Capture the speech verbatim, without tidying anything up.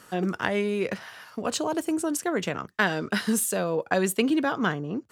Um, I watch a lot of things on Discovery Channel. Um, so I was thinking about mining.